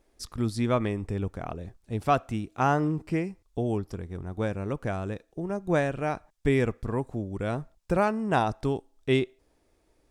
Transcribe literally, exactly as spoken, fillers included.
esclusivamente locale. E infatti anche, oltre che una guerra locale, una guerra per procura tra NATO e